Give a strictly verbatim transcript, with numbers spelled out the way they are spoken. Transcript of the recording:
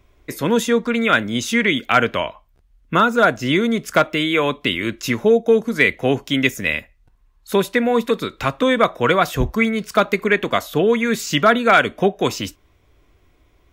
その仕送りにはに種類あると。まずは自由に使っていいよっていう地方交付税交付金ですね。そしてもう一つ、例えばこれは職員に使ってくれとかそういう縛りがある国庫支出。